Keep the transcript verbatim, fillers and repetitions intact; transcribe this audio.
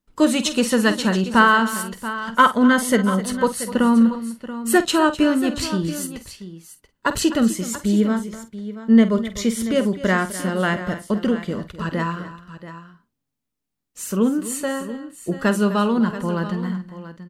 Kozičky se začaly pást a ona sednout pod strom začala pilně příst. A přitom si zpívat, neboť při zpěvu práce lépe od ruky odpadá. Slunce ukazovalo na poledne.